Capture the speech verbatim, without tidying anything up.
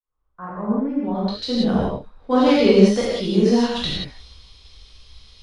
I only want to know what it is that he is after.